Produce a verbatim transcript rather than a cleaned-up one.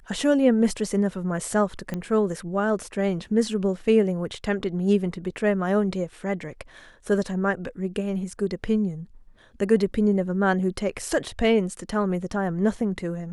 I surely am mistress enough of myself to control this wild, strange, miserable feeling which tempted me even to betray my own dear Frederick, so that I might but regain his good opinion, the good opinion of a man who takes such pains to tell me that I am nothing to him.